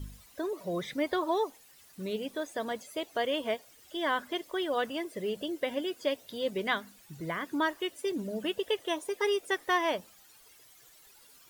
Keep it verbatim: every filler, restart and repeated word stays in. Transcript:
तुम होश में तो हो? मेरी तो समझ से परे है कि आखिर कोई ऑडियंस रेटिंग पहले चेक किए बिना ब्लैक मार्केट से मूवी टिकट कैसे खरीद सकता है?